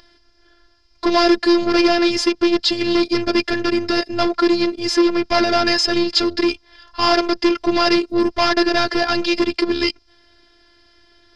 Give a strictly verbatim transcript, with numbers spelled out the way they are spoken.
குமாருக்கு முறையான இசை பயிற்சி இல்லை என்பதை கண்டறிந்த நௌகரியின் இசையமைப்பாளரான சலீல் சௌத்ரி ஆரம்பத்தில் குமாரை ஒரு பாடகராக அங்கீகரிக்கவில்லை.